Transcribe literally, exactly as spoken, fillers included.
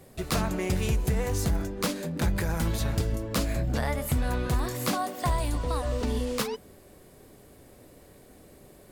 J'ai pas mérité ça, pas comme ça. But it's not my fault that you want me.